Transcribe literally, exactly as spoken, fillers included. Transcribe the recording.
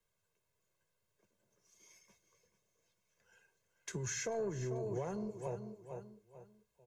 To show you one of